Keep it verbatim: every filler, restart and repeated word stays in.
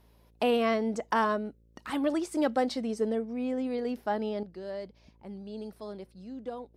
And um, I'm releasing a bunch of these, and they're really, really funny and good and meaningful. And if you don't